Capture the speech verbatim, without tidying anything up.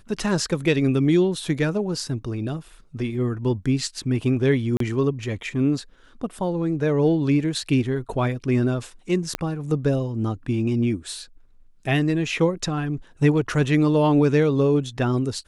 The task of getting the mules together was simple enough, the irritable beasts making their usual objections, but following their old leader Skeeter quietly enough, in spite of the bell not being in use. And in a short time they were trudging along with their loads down the